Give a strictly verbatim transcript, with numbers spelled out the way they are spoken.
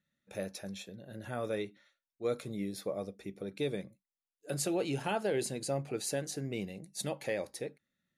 pay attention and how they work and use what other people are giving. And so what you have there is an example of sense and meaning. It's not chaotic.